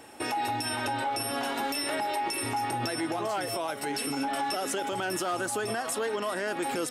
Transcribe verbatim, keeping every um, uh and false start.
Maybe one, right. two, five beats per minute. That's it for Men's Hour this week. Next week we're not here because